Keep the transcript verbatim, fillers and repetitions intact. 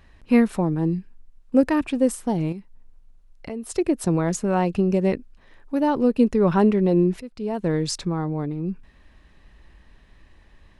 Here, Foreman, look after this sleigh and stick it somewhere so that I can get it without looking through a hundred and fifty others tomorrow morning.